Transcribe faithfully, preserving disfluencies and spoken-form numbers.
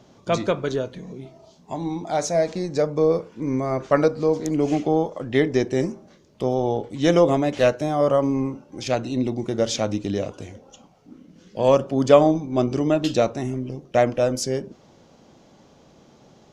कब कब बजाते हो ये? हम ऐसा है कि जब पंडित लोग इन लोगों को डेट देते हैं तो ये लोग हमें कहते हैं और हम शादी इन लोगों के घर शादी के लिए आते हैं। और पूजाओं मंदिरों में भी जाते हैं हम लोग टाइम टाइम से।